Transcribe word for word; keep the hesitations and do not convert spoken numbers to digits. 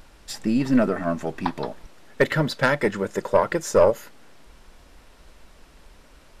thieves and other harmful people. It comes packaged with the clock itself,